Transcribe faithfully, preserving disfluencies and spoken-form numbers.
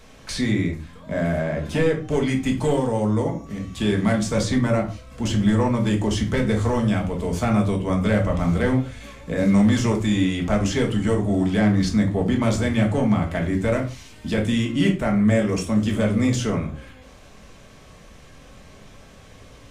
και πολιτικό ρόλο, και μάλιστα σήμερα που συμπληρώνονται είκοσι πέντε χρόνια από το θάνατο του Ανδρέα Παπανδρέου, ε, νομίζω ότι η παρουσία του Γιώργου Γουλιάνη στην εκπομπή μας δένει ακόμα καλύτερα, γιατί ήταν μέλος των κυβερνήσεων